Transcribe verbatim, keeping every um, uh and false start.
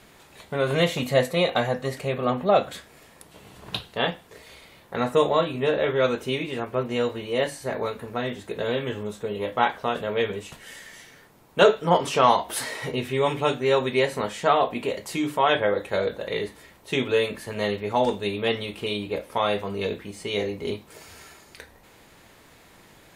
When I was initially testing it, I had this cable unplugged. Okay? And I thought, well, you can do it every other T V, just unplug the L V D S, that won't complain, just get no image on the screen, you get backlight, no image. Nope, not on Sharps. If you unplug the L V D S on a Sharp, you get a two five error code, that is, two blinks, and then if you hold the menu key, you get five on the O P C L E D.